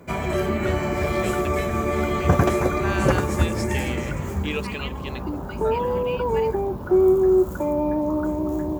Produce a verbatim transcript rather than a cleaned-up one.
Este, y los que no tienen.